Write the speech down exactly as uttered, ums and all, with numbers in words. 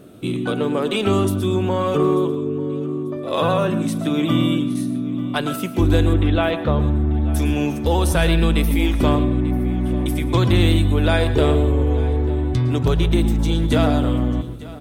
But nobody knows tomorrow. All histories. And if people they know they like them, to move outside they know they feel calm. If you go there you go light up. Nobody there to ginger.